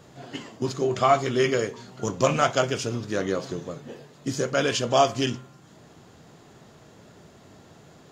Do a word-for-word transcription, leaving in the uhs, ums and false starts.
उसको उठा के ले गए और बरना करके तशद्दुद किया गया उसके ऊपर। इससे पहले शहबाज गिल